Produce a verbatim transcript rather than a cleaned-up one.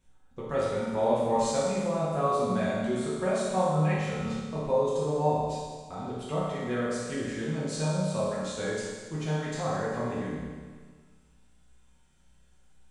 The president called for seventy-five thousand men to suppress combinations opposed to the laws and obstructing their execution in seven sovereign states which had retired from the Union.